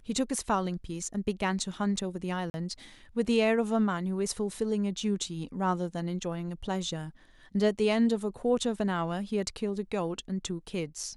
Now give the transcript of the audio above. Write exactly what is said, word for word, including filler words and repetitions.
He took his fowling piece and began to hunt over the island with the air of a man who is fulfilling a duty rather than enjoying a pleasure, and at the end of a quarter of an hour he had killed a goat and two kids.